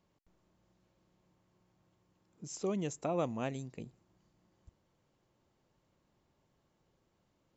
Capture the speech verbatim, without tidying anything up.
соня стала маленькой